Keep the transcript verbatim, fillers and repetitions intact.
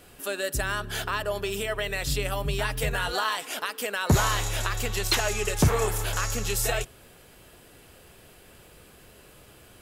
For the time, I don't be hearing that shit, homie. I cannot lie, I cannot lie. I can just tell you the truth. I can just tell you